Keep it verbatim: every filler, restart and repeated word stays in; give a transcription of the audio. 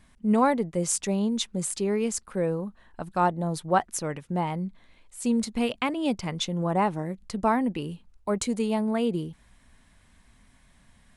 Nor did this strange, mysterious crew, of God knows what sort of men, seem to pay any attention whatever to Barnaby or to the young lady.